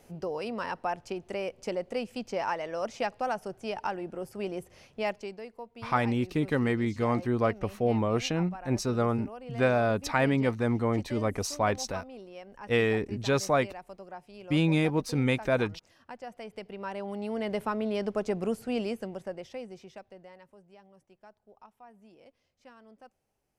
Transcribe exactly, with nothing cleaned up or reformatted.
Doi mai apar cei trei, cele trei fiice ale lor și actuala soție a lui Bruce Willis, iar cei doi copii high knee kick or maybe going through like the full motion, and so then the timing of them going to like a slide step, it just like being able to make that a Aceasta este prima reuniune de familie după ce Bruce Willis, în vârstă de șaizeci și șapte de ani, a fost diagnosticat cu afazie și a anunțat